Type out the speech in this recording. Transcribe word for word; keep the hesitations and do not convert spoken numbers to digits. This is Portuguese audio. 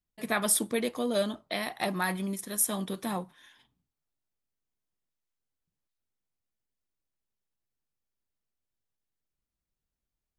que tava super decolando, é, é má administração total.